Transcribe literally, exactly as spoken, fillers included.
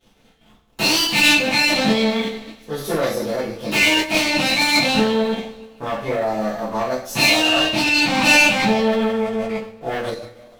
There's two ways to do it. You can come up here on a harmonics, or just